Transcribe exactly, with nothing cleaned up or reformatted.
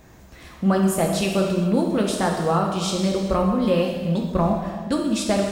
Uma iniciativa do Núcleo Estadual de Gênero Pró Mulher, NUPROM, do Ministério